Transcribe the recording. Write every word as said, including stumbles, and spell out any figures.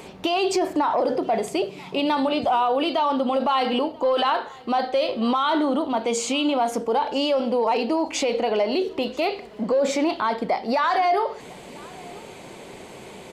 ಕೆಜಿಎಫ್ನ ಹೊರತುಪಡಿಸಿ ಇನ್ನು ಉಳಿದ ಉಳಿದ ಒಂದು ಮುಳಬಾಗಿಲು, ಕೋಲಾರ ಮತ್ತು ಮಾಲೂರು ಮತ್ತು ಶ್ರೀನಿವಾಸಪುರ ಈ ಒಂದು ಐದು ಕ್ಷೇತ್ರಗಳಲ್ಲಿ ಟಿಕೆಟ್ ಘೋಷಣೆ ಆಗಿದೆ. ಯಾರ್ಯಾರು